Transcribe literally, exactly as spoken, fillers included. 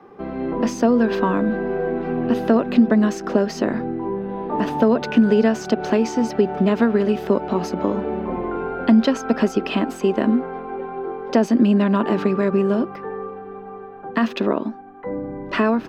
A solar farm. A thought can bring us closer. A thought can lead us to places we'd never really thought possible. And just because you can't see them, doesn't mean they're not everywhere we look. After all, powerful